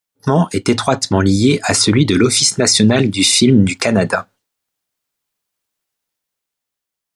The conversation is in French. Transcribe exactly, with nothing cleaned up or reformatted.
Ce recrutement est étroitement lié à celui de l'Office national du film du Canada.